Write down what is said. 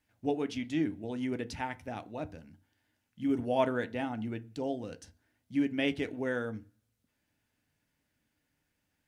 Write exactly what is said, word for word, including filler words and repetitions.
What would you do? Well, you would attack that weapon. You would water it down. You would dull it. You would make it where